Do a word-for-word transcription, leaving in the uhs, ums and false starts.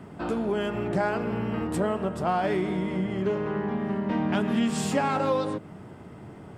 The wind can turn the tide, and these shadows